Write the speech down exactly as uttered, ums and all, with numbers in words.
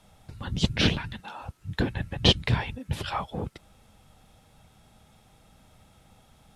Manchen Schlangenarten können Menschen kein Infrarot.